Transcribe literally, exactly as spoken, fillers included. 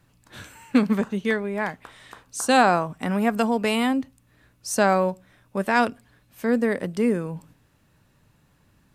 But here we are. So, and we have the whole band. So, without further ado,